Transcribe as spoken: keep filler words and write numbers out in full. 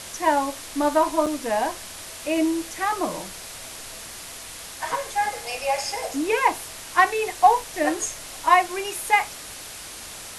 tell Mother Hulda in Tamil? I haven't tried it. Maybe I should. Yes. I mean, often I reset